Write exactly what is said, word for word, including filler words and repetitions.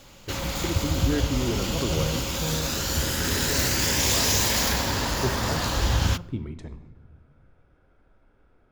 Citizen jerking you in another way. Happy meeting.